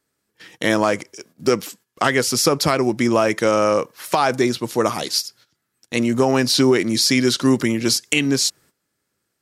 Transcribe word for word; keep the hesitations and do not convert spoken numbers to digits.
And like the, I guess the subtitle would be like uh, five days before the heist. And you go into it and you see this group and you're just in this